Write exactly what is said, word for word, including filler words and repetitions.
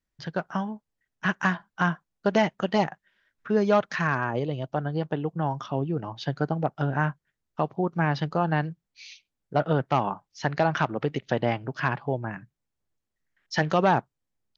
ฉันก็เอ้าอ่ะอ่ะอ่ะก็ได้ก็ได้เพื่อยอดขายอะไรเงี้ยตอนนั้นยังเป็นลูกน้องเขาอยู่เนาะฉันก็ต้องแบบเอออ่ะเขาพูดมาฉันก็นั้นแล้วเออต่อฉันกำลังขับรถไปติดไฟแดงลูกค้าโทรมาฉันก็แบบ